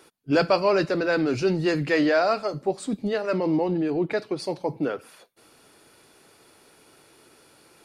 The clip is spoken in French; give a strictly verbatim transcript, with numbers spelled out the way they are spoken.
La parole est à Madame Geneviève Gaillard, pour soutenir l'amendement numéro quatre cent trente-neuf.